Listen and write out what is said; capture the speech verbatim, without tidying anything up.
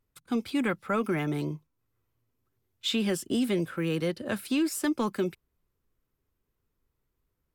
computer programming. She has even created a few simple computers